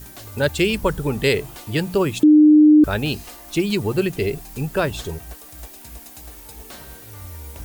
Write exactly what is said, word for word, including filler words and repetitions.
నా చెయ్యి పట్టుకుంటే ఎంతో ఇష్టం, కానీ చెయ్యి వదిలితే ఇంకా ఇష్టం.